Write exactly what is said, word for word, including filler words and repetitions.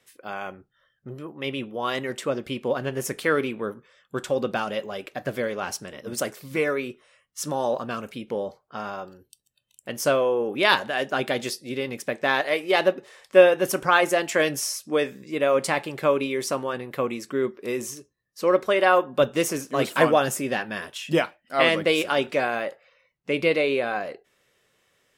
um, maybe one or two other people, and then the security were were told about it like at the very last minute. It was like very small amount of people, um, and so yeah, that, like I just you didn't expect that. Uh, yeah, the the the surprise entrance with you know attacking Cody or someone in Cody's group is sort of played out, but this is like I want to see that match. Yeah, and like they like uh, they did a uh,